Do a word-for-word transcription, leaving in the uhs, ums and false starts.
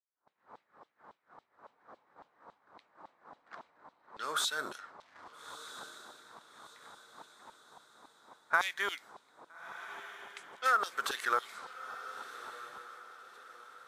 No sender. Hi, dude. Uh, not particular.